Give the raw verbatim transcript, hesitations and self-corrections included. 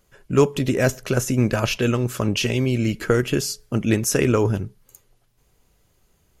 lobte die erstklassigen Darstellungen von Jamie Lee Curtis und Lindsay Lohan.